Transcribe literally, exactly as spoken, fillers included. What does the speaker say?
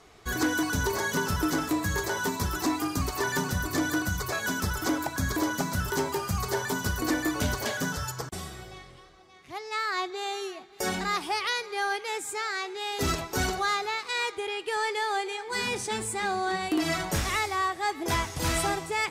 ولا أدري قولولي ويش أسوي على غفلة صرت